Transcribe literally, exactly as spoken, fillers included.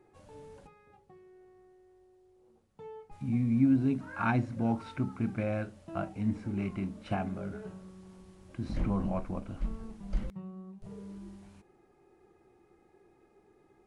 You using ice box to prepare an insulated chamber to store hot water.